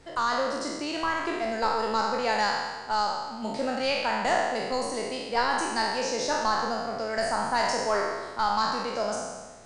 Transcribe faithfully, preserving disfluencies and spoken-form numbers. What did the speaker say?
ആലോചിച്ച് തീരുമാനിക്കും എന്നുള്ള ഒരു മറുപടിയാണ് മുഖ്യമന്ത്രിയെ കണ്ട് ക്ലിഫ് ഹൗസിലെത്തി രാജി നൽകിയ ശേഷം മാധ്യമപ്രവർത്തകരോട് സംസാരിച്ചപ്പോൾ മാത്യു ടി തോമസ്